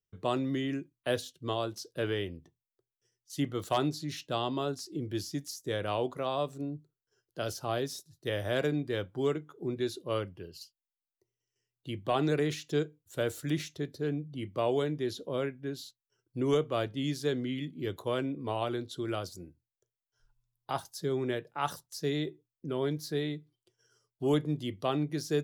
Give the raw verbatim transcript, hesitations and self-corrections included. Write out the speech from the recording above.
Bannmühl erstmals erwähnt. Sie befand sich damals im Besitz der Raugrafen, das heißt der Herren der Burg und des Ortes. Die Bannrechte verpflichteten die Bauern des Ortes, nur bei dieser Mühl ihr Korn mahlen zu lassen. achtzehnhundertachtzehn neunzehn wurden die Banngesetze